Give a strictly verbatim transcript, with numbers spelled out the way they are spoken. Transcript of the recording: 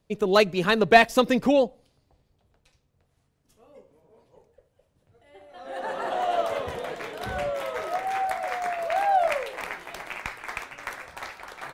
Make the leg behind the back something cool.